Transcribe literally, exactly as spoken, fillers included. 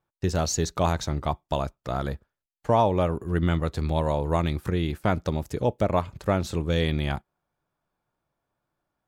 sisälsi siis kahdeksan kappaletta, eli Prowler, Remember Tomorrow, Running Free, Phantom of the Opera, Transylvania,